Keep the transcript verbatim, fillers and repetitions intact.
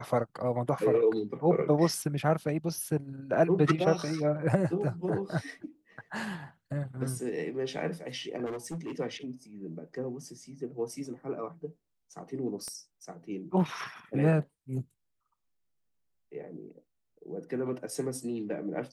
فرج، اه موضوع فرج. ايوه ممدوح هوب فرج. بص مش عارفه ايه، بص القلب هوب دي مش عارفه ايه. طخ. هوب بخ. بس مش عارف عشرين، انا بصيت لقيته عشرين سيزون، بعد كده بص السيزون هو سيزون حلقة واحدة، ساعتين ونص، ساعتين اوف يا ثلاثة ابني. يعني. وبعد كده متقسمة سنين بقى من